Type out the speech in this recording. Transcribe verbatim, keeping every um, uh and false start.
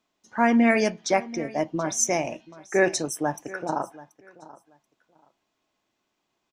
Primary objective at Marseille, Goethals left the club.